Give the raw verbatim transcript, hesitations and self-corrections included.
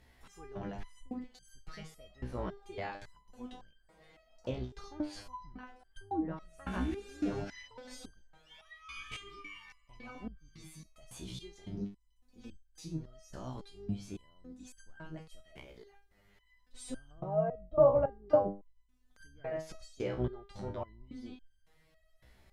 volant la foule qui se pressait devant un théâtre endoré. Elle transforma tout leur parapluie en chauve-souris. Puis, elle rendit visite à ses vieux amis, les dinosaures du Muséum d'histoire naturelle. « Ça dort là-dedans !» cria la sorcière en entrant dans le musée.